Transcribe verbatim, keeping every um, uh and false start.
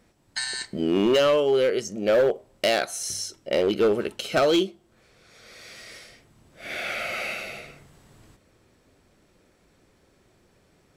No, there is no S. And we go over to Kelly.